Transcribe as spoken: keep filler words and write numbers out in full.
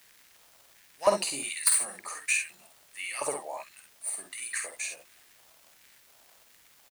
One key is for encryption, the other one for decryption.